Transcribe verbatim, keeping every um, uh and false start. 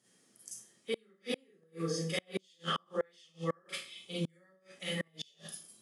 He repeatedly was engaged in operational work in Europe and Asia.